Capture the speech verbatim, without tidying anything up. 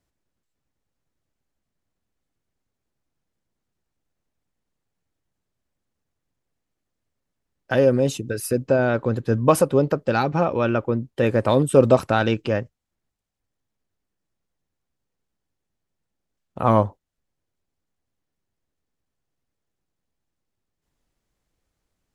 ايوه ماشي، بس انت كنت بتتبسط وانت بتلعبها ولا كنت كانت عنصر ضغط عليك يعني؟ اه.